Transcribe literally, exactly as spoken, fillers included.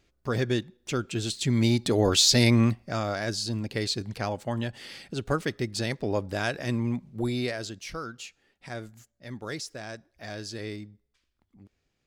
prohibit churches to meet or sing, uh, as in the case in California, is a perfect example of that. And we as a church have embraced that as a